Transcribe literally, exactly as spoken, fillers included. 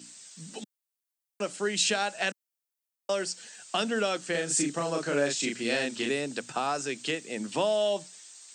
a free shot at dollars. Underdog Fantasy promo code S G P N. Get in, deposit, get involved.